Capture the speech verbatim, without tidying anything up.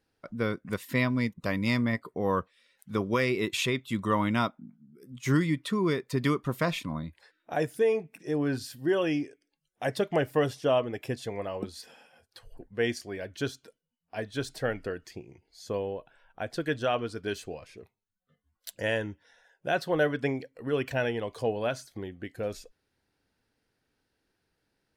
the the family dynamic or the way it shaped you growing up drew you to it to do it professionally? I think it was really, I took my first job in the kitchen when I was t- basically, I just, I just turned thirteen. So I took a job as a dishwasher. And that's when everything really kind of, you know, coalesced for me, because